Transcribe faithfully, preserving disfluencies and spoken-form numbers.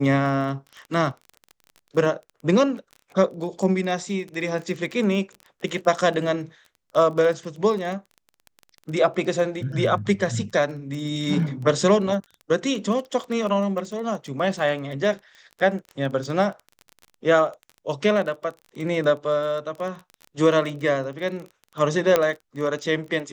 Nah, bera dengan ke go kombinasi dari Hansi Flick ini, Tiki Taka dengan, eee, balance football-nya, diaplikasikan di diaplikasikan di Barcelona, berarti cocok nih orang-orang Barcelona. Cuma ya sayangnya aja kan ya Barcelona ya okelah dapat ini, dapat apa, juara liga, tapi kan harusnya dia like juara champions.